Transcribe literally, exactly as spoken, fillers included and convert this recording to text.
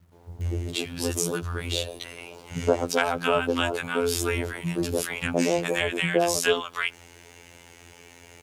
Choose its Liberation Day. It's how God led them out of slavery into freedom, and they're there to celebrate.